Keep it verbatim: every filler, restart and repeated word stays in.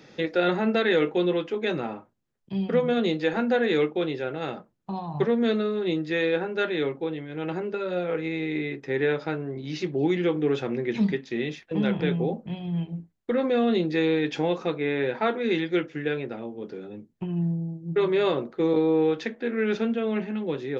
일단 한 달에 열 건으로 쪼개놔. 음, 그러면 이제 한 달에 열 건이잖아. 어, 그러면은 이제 한 달에 열 건이면은 한 달이 대략 한 이십오 일 정도로 잡는 게 음, 좋겠지. 쉬는 날 음, 빼고. 음, 그러면 이제 정확하게 하루에 읽을 분량이 나오거든. 음, 그러면 그 책들을 선정을 해놓은 거지.